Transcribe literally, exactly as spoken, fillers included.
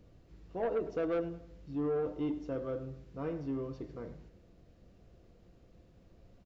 four eight seven zero eight seven nine zero six nine